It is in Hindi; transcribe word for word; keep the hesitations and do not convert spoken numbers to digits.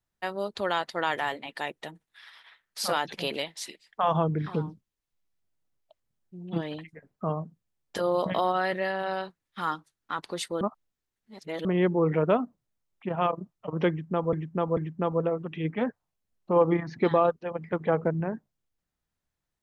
वो थोड़ा थोड़ा डालने का, एकदम स्वाद अच्छा। के लिए सिर्फ। हाँ हाँ बिल्कुल। हाँ, हम्म, वही। ठीक है हाँ। तो मैं और अ, हाँ, आप कुछ बोल हाँ, रहे थे? मैं ये बोल रहा था कि हाँ, अभी तक जितना बोल जितना बोल जितना बोला वो तो ठीक है। तो अभी इसके हाँ, बाद मतलब क्या करना है?